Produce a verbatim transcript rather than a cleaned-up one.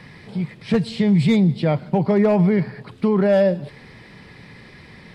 w takich przedsięwzięciach pokojowych, które